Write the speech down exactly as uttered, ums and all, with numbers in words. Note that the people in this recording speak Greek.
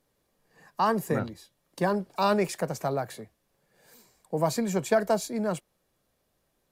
Αν θέλεις ναι. και αν, αν έχεις κατασταλάξει, ο Βασίλης ο Τσιάρτας είναι ας